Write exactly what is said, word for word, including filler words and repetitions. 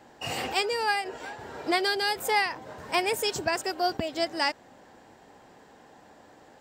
Anyone nanonood sa N S H Basketball page at live